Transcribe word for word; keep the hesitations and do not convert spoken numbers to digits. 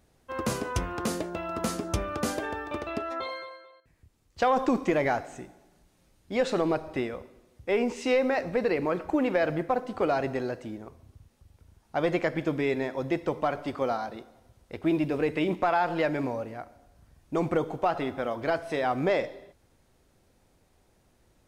Ciao a tutti ragazzi, io sono Matteo e insieme vedremo alcuni verbi particolari del latino. Avete capito bene, ho detto particolari e quindi dovrete impararli a memoria. Non preoccupatevi però, grazie a me